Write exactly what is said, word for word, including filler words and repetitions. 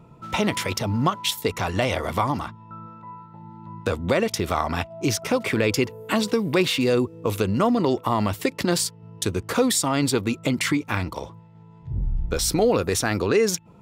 penetrate a much thicker layer of armour. The relative armour is calculated as the ratio of the nominal armour thickness to the cosines of the entry angle. The smaller this angle is,